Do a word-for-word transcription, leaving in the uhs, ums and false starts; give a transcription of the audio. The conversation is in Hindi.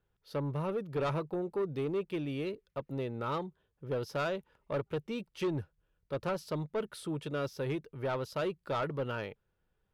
संभावित ग्राहकों को देने के लिए अपने नाम, व्यवसाय और प्रतीक चिह्न तथा संपर्क सूचना सहित व्यावसायिक कार्ड बनाएँ।